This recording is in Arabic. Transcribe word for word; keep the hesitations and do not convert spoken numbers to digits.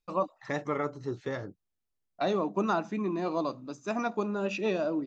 غلط. خايف من ردة الفعل. ايوه، وكنا عارفين ان هي غلط، بس احنا كنا اشقياء قوي.